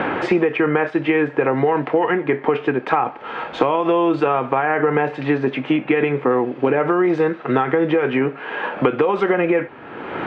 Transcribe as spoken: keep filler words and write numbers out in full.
See that your messages that are more important get pushed to the top. So all those uh, Viagra messages that you keep getting for whatever reason, I'm not going to judge you, but those are going to get